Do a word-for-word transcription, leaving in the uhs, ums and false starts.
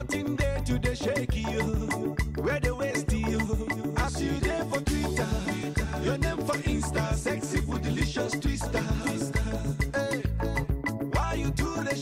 Nothing there to the shake you, where the waste you. As you there for Twitter, your name for Insta, sexy food, delicious twister. Hey, why you do the